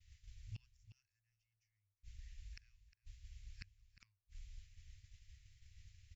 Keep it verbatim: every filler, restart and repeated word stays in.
Monster Energy drink. L M N O.